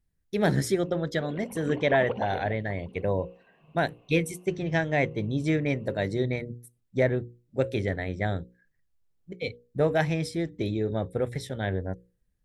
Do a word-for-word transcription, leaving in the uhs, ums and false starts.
今の仕事もちろんね、続けられたあれなんやけど、まあ、現実的に考えてにじゅうねんとかじゅうねんやるわけじゃないじゃん。で、動画編集っていう、まあ、プロフェッショナルな